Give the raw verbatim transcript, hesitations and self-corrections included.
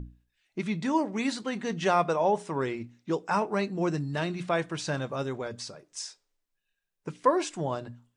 If you do a reasonably good job at all three, you'll outrank more than ninety-five percent of other websites. The first one,